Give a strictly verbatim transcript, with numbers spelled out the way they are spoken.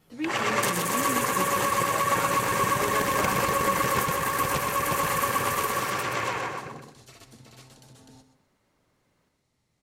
Three things that you need to be thinking